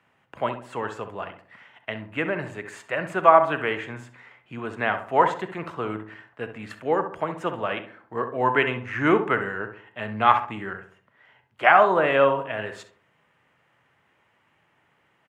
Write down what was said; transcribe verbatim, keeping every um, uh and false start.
point source of light. And given his extensive observations, he was now forced to conclude that these four points of light were orbiting Jupiter and not the Earth. Galileo and his